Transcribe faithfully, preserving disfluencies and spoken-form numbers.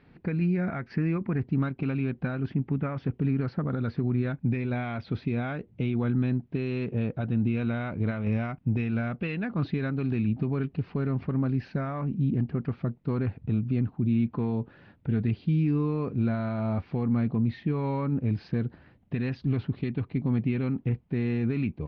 La Fiscalía accedió por estimar que la libertad de los imputados es peligrosa para la seguridad de la sociedad e igualmente eh, atendida la gravedad de la pena, considerando el delito por el que fueron formalizados y, entre otros factores, el bien jurídico protegido, la forma de comisión, el ser tres los sujetos que cometieron este delito.